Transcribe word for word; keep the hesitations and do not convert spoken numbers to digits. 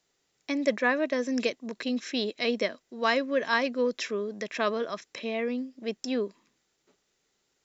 And the driver doesn't get booking fee either. Why would I go through the trouble of pairing with you?